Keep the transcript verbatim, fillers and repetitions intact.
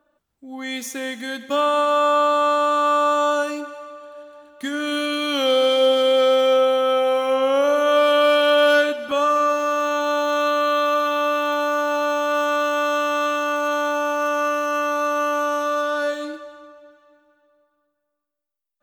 We say goodbye, goodbye.